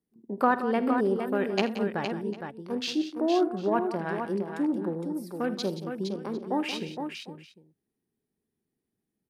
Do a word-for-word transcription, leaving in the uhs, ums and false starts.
got lemonade for everybody, and she poured water in two bowls for Jalebi and Ocean.